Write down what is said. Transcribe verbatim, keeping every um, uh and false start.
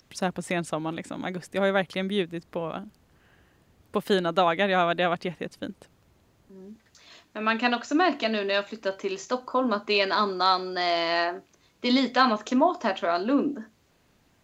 så här på sensommaren liksom. Augusti har ju verkligen bjudit på, på fina dagar. Ja, det har varit jätte, jättefint. Mm. Men man kan också märka nu när jag flyttat till Stockholm att det är en annan, eh, det är lite annat klimat här tror jag än Lund.